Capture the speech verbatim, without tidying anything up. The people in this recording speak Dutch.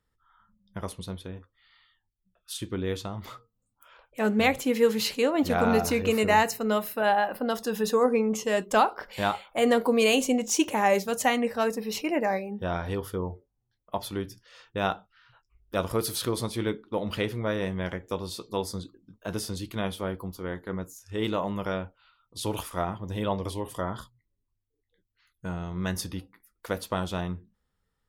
Erasmus M C. Super leerzaam. Ja, want merkte je veel verschil? Want je ja, komt natuurlijk inderdaad vanaf, uh, vanaf de verzorgingstak. Ja. En dan kom je ineens in het ziekenhuis. Wat zijn de grote verschillen daarin? Ja, heel veel. Absoluut. Ja, ja de grootste verschil is natuurlijk de omgeving waar je in werkt. Dat is, dat is een, het is een ziekenhuis waar je komt te werken met hele andere zorgvraag. Met een hele andere zorgvraag. Uh, mensen die kwetsbaar zijn.